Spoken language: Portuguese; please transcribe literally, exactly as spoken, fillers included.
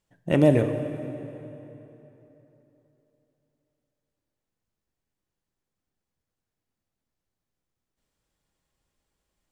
É melhor.